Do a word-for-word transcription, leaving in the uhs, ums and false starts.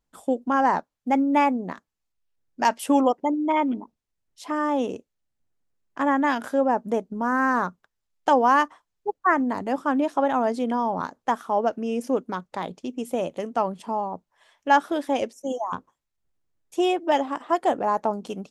คลุกมาแบบแน่นๆน่ะแบบชูรสแน่นๆน่ะใช่อันนั้นอ่ะคือแบบเด็ดมากแต่ว่าผู้พันน่ะด้วยความที่เขาเป็นออริจินอลอ่ะแต่เขาแบบมีสูตรหมักไก่ที่พิเศษเรื่องตองชอบแล้วคือ เค เอฟ ซี อฟซีอ่ะที่เวลาถ้าเกิดเวลาตองกิน